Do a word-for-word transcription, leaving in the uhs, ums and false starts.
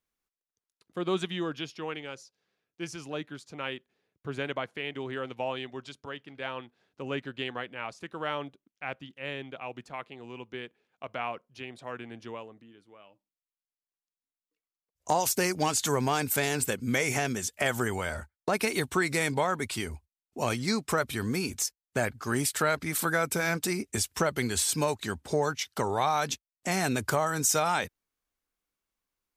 For those of you who are just joining us, this is Lakers Tonight, presented by FanDuel here on The Volume. We're just breaking down the Laker game right now. Stick around at the end. I'll be talking a little bit about James Harden and Joel Embiid as well. Allstate wants to remind fans that mayhem is everywhere, like at your pregame barbecue. While you prep your meats, that grease trap you forgot to empty is prepping to smoke your porch, garage, and the car inside.